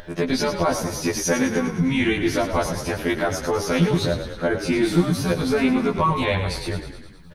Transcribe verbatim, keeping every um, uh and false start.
Для безопасности в Советом мира и безопасности Африканского Союза характеризуется взаимодополняемостью.